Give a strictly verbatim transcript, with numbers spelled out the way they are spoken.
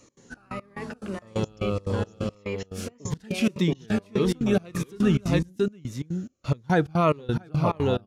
I recognized it as the fifth best 不太确定，有时候你的孩子真的已经真的已经很害怕了，害怕了。